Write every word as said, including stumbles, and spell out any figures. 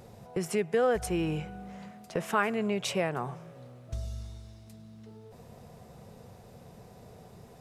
is the ability to find a new channel.